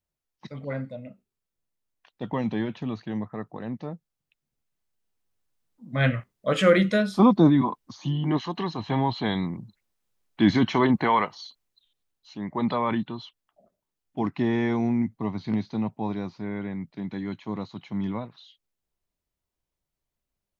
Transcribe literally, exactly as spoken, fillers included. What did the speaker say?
Son cuarenta, ¿no? Está cuarenta y ocho, los quieren bajar a cuarenta. Bueno, ocho horitas. Solo te digo, si nosotros hacemos en dieciocho, veinte horas, cincuenta varitos, ¿por qué un profesionista no podría hacer en treinta y ocho horas ocho mil varos?